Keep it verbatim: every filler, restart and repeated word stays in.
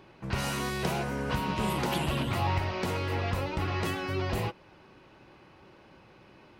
Be gay.